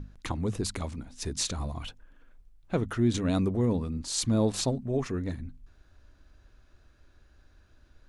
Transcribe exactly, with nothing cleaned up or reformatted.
"Come with us, Governor," said Starlight. "Have a cruise around the world and smell salt water again."